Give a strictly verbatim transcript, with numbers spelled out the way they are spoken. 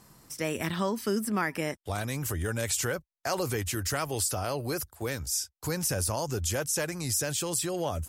Stay at Whole Foods Market. Planning for your next trip? Elevate your travel style with Quince. Quince has all the jet-setting essentials you'll want